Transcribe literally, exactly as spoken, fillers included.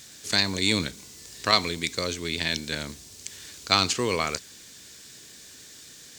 family unit, probably because we had um, gone through a lot of